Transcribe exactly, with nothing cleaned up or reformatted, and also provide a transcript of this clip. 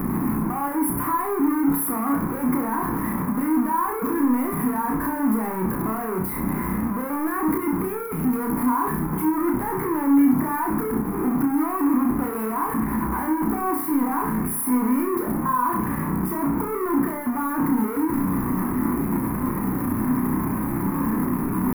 अस्थायी रूप सँ एकरा वृद्धांत में राखल जाइत अछि। बेलनाकृति यथा चुरुटक नलिकाक उपयोग रुपैया, अंतःशिरा, सिरिंज आ चक्कू नुकयबाक लेल